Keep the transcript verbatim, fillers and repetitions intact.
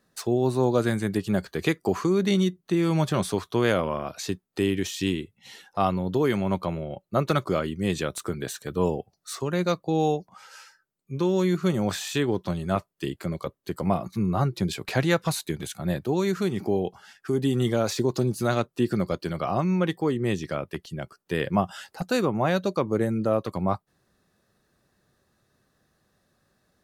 想像が全然できなくて、結構フーディニっていうもちろんソフトウェアは知っているし、あのどういうものかもなんとなくはイメージはつくんですけど、それがこうどういうふうにお仕事になっていくのかっていうか、まあなんて言うんでしょう、キャリアパスっていうんですかね、どういうふうにこうフーディニが仕事につながっていくのかっていうのがあんまりこうイメージができなくて、まあ例えばマヤとかブレンダーとか Mac